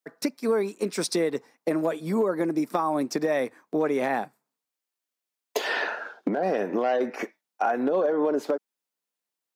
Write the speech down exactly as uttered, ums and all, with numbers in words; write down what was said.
particularly interested in what you are going to be following today. What do you have? Man, like, I know everyone expects